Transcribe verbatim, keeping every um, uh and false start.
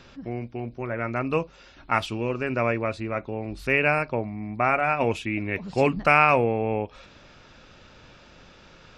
pum, pum, pum, la iban dando a su orden, daba igual si iba con cera, con vara o sin escolta o...